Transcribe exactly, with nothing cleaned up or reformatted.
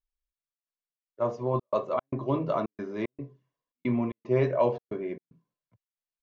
Das wurde als ein Grund angesehen, die Immunität aufzuheben.